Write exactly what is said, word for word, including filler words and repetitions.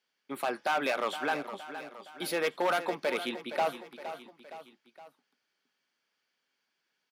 infaltable arroz blanco, y se decora con perejil picado.